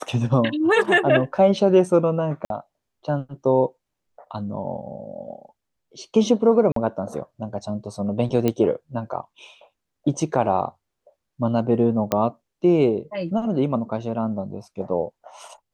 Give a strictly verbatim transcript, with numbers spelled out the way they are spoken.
けど、あの会社でそのなんかちゃんとあのー、研修プログラムがあったんですよ。なんかちゃんとその勉強できるなんか一から学べるのがあって、はい、なので今の会社選んだんですけど、